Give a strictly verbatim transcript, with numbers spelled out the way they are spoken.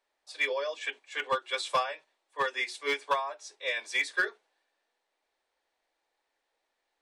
Velocity oil should, should work just fine for the smooth rods and Z-screw.